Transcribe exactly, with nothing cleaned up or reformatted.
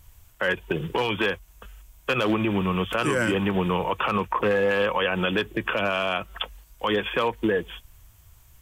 person. What was it? Then I wouldn't even know. Son of the anyone or kind of prayer or analytical or selfless.